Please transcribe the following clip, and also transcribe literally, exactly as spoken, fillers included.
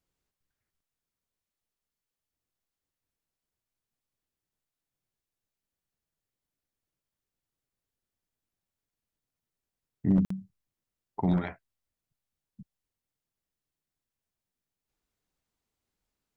Hum, como é?